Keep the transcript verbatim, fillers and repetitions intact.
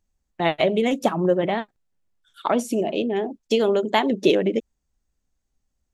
là em đi lấy chồng được rồi đó, khỏi suy nghĩ nữa, chỉ cần lương tám mươi triệu đi lấy